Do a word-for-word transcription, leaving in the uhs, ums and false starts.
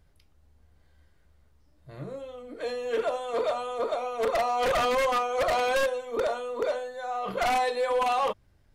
يا خالي